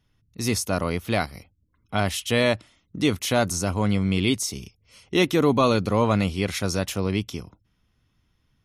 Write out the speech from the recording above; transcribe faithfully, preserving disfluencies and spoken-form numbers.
зі старої фляги. А ще дівчат з загонів міліції, які рубали дрова не гірше за чоловіків.